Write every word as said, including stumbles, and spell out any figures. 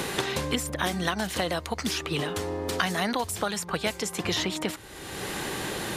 ist ein Langenfelder Puppenspieler. Ein eindrucksvolles Projekt ist die Geschichte